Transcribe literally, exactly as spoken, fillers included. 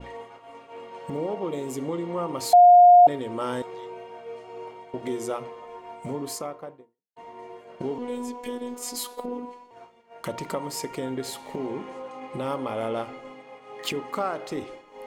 Mu w'obulenzi mulimu amasomero manene mangi okugeza mu Lusa Academy w'obulenzi Parents School, Katikamu Secondary School n'amalala. Kyokka ate